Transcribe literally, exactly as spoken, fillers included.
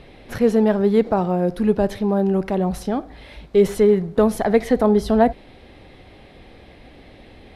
Très émerveillée par euh, tout le patrimoine local ancien. Et c'est dans, avec cette ambition-là